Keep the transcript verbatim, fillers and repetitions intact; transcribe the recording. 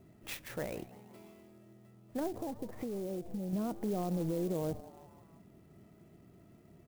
trait. Non-classic C A As may not be on the radar